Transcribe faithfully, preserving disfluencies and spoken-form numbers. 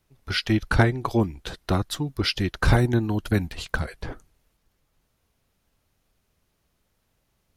Besteht kein Grund, dazu besteht keine Notwendigkeit.